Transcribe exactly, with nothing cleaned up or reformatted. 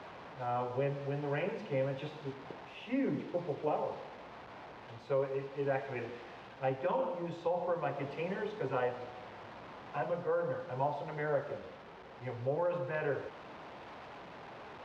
uh, when, when the rains came, it just was huge purple flowers. And so it, it activated. I don't use sulfur in my containers because I, I'm a gardener. I'm also an American. You know, more is better.